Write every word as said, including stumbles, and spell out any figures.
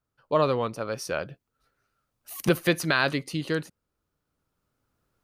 What other ones have I said? The Fitzmagic t-shirts.